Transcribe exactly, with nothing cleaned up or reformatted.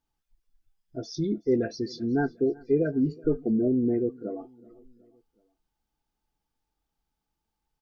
Así el asesinato era visto como un mero trabajo.